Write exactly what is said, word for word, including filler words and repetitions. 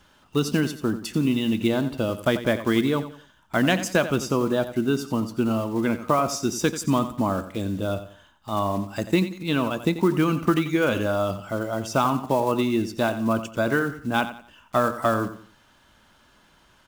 Listeners, for tuning in again to Fight Back Radio. Our next episode after this one's gonna we're gonna cross the six month mark, and uh, um, I think you know I think we're doing pretty good. Uh, our, our sound quality has gotten much better. Not our our